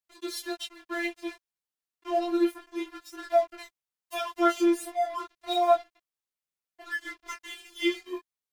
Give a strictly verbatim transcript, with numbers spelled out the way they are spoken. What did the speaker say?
the discussion breaking. All the different things that happen. Now questions forward on. What are you